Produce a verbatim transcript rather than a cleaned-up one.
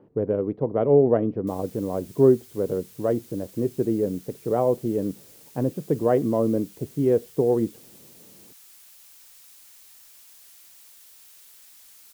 whether we talk about all range of marginalized groups, whether it's race and ethnicity and sexuality, and, and it's just a great moment to hear stories